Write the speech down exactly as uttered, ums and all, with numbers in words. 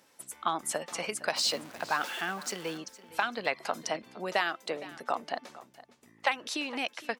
answer to his question about how to lead founder-led content without doing the content. Thank you, Nick, for